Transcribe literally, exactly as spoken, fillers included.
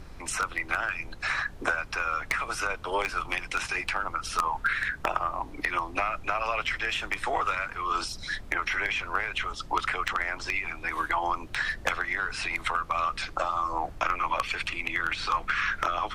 in seventy-nine that uh, Covazad boys have made it to state tournaments. So, um, you know, not not a lot of tradition before that. It was, you know, tradition rich was, was Coach Ramsey, and they were going every year, it seemed, for about, uh, I don't know, about fifteen years. So uh,